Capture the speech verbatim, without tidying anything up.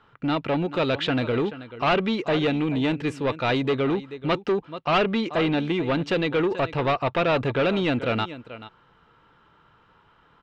ನ ಪ್ರಮುಖ ಲಕ್ಷಣಗಳು, ಆರ್ಬಿಐಯನ್ನು ನಿಯಂತ್ರಿಸುವ ಕಾಯಿದೆಗಳು ಮತ್ತು ಆರ್ಬಿಐನಲ್ಲಿ ವಂಚನೆಗಳು ಅಥವಾ ಅಪರಾಧಗಳ ನಿಯಂತ್ರಣ.